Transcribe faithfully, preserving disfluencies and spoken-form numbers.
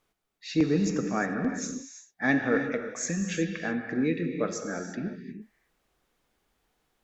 She wins the finals, and her eccentric and creative personality